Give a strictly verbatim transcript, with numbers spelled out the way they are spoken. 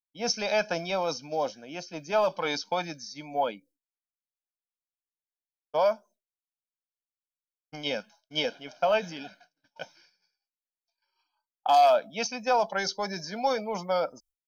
Если это невозможно, если дело происходит зимой, то нет, нет, не в холодильник. А если дело происходит зимой, нужно